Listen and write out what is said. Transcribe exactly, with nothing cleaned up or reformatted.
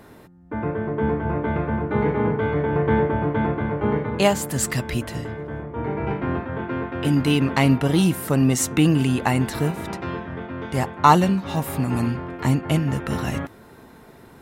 Erstes Kapitel, in dem ein Brief von Miss Bingley eintrifft, der allen Hoffnungen ein Ende bereitet.